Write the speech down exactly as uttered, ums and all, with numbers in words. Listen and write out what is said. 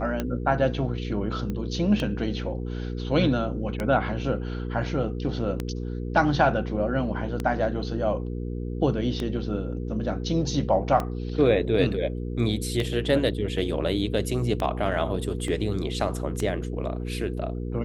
而呢大家就会有很多精神追求，所以呢我觉得还是还是就是当下的主要任务还是大家就是要获得一些就是怎么讲经济保障。对对对、嗯、你其实真的就是有了一个经济保障，然后就决定你上层建筑了。是的。